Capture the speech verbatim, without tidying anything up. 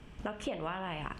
แล้วเขียนว่าอะไรอ่ะ